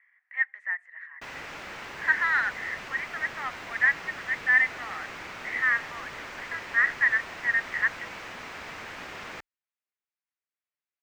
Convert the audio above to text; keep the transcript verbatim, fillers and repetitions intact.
پق زد زیر خنده. هاها پلیس رو به صاحب خوردن که گذاشت در کار. به هر حال داشتم محض تلقی کردم که حبس